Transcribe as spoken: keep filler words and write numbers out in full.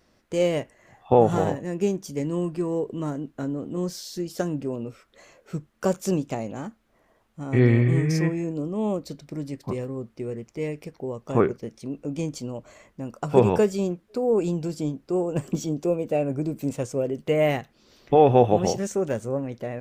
で、ほうほはい、現地で農業、まあ、あの農水産業のふ復活みたいな、う。あの、うん、そうええいうののちょっとプロジェクトやろうって言われて、結構若いはい。子たち、現地のなんかアフリカほうほう。人とインド人と何人とみたいなグループに誘われて、ほうほうほう面白ほそうだぞみたいな。